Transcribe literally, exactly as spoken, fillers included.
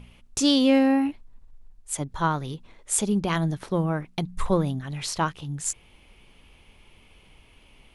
"Dear," said Polly, sitting down on the floor and pulling on her stockings.